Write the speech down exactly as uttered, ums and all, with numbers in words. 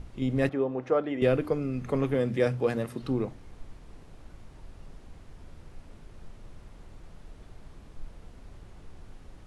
y me ayudó mucho a lidiar con, con lo que vendría después en el futuro.